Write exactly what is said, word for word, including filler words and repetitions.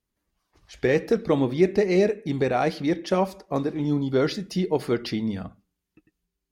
Später promovierte er im Bereich Wirtschaft an der University of Virginia.